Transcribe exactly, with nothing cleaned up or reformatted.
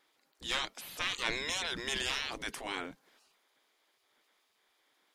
Il y a cent à mille milliards d'étoiles.